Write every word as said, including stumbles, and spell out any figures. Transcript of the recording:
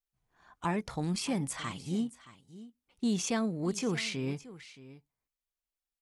儿童炫彩衣，异乡无旧时。